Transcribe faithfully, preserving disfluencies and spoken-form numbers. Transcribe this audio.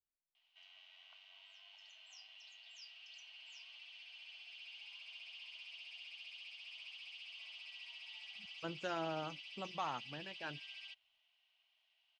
มันจะลำบากไหมในการ